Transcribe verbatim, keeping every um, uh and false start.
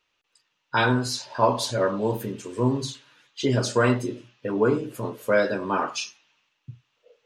Agnes helps her move into rooms she has rented, away from Fred and Marge.